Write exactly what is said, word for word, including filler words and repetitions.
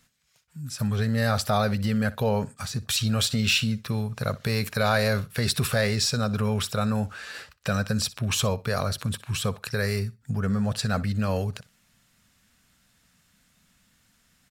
Samozřejmě já stále vidím jako asi přínosnější tu terapii, která je face to face. Na druhou stranu tenhle ten způsob je alespoň způsob, který budeme moci nabídnout.